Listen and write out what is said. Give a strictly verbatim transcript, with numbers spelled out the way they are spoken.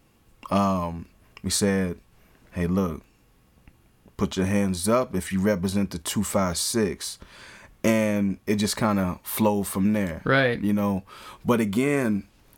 Um, we said, hey, look, put your hands up if you represent the two five six. And it just kind of flowed from there. Right. You know, but again,